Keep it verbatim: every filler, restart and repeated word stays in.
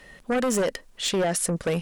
"What is it?" she asked simply.